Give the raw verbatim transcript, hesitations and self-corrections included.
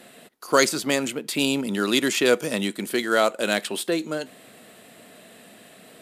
crisis management team in your leadership, and you can figure out an actual statement.